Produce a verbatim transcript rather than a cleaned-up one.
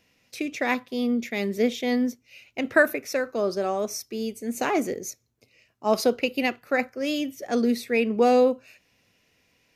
two tracking, transitions, and perfect circles at all speeds and sizes. Also picking up correct leads, a loose rein whoa,